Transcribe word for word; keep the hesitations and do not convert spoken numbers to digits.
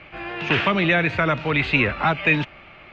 Sus familiares a la policía. Atención.